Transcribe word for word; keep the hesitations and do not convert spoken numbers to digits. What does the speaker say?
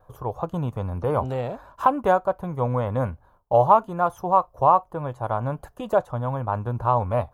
것으로 확인이 됐는데요. 네. 한 대학 같은 경우에는 어학이나 수학, 과학 등을 잘하는 특기자 전형을 만든 다음에